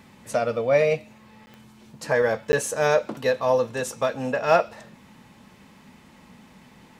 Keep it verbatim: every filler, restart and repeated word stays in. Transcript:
It's out of the way. Tie wrap this up, get all of this buttoned up.